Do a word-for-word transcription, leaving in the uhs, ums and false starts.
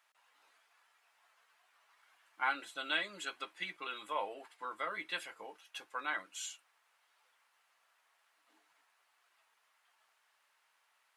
and the names of the people involved were very difficult to pronounce.